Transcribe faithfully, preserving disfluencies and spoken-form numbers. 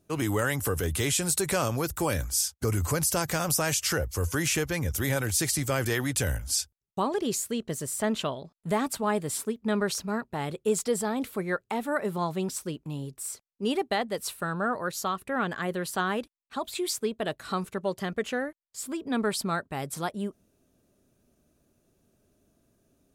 you'll be wearing for vacations to come with Quince. Go to quince.com slash trip for free shipping and three sixty-five day returns. Quality sleep is essential. That's why the Sleep Number Smart Bed is designed for your ever-evolving sleep needs. Need a bed that's firmer or softer on either side? Helps you sleep at a comfortable temperature? Sleep Number Smart Beds let you